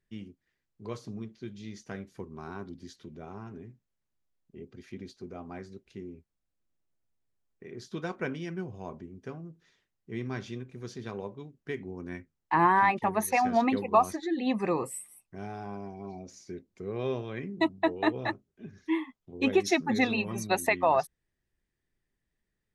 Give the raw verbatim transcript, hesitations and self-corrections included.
gosto muito de estar informado, de estudar, né? Eu prefiro estudar mais do que... Estudar, para mim, é meu hobby. Então, eu imagino que você já logo pegou, né? O que Ah, então que você é você um acha que homem eu que gosta gosto. de livros. Ah, acertou, hein? Boa. E Boa, é que isso tipo de mesmo, eu livros amo você livros. gosta?